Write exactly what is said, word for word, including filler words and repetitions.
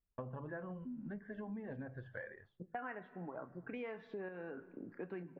Ou trabalhar um, nem que seja um mês nessas férias. Então eras como eu, tu querias, eu estou